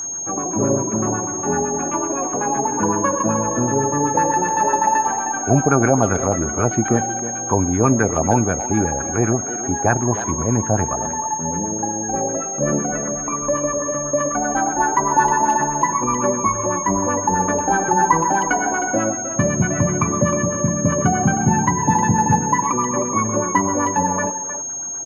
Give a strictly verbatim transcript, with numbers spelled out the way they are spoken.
Un programa de Radio Clásica con guión de Ramón García Herrero y Carlos Jiménez Arévalo.